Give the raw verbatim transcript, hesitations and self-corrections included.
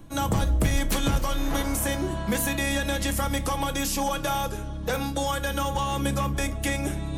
No bad people are gun bring sin. Me see the energy from me come on the show, dog. Them boy they know want me go big king.